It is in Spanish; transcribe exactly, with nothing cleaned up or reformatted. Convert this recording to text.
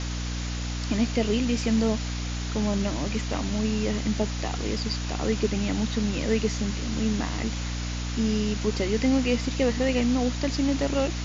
en este reel diciendo como no, que estaba muy impactado y asustado y que tenía mucho miedo y que se sentía muy mal. Y pucha, yo tengo que decir que a pesar de que a mí me gusta el cine de terror,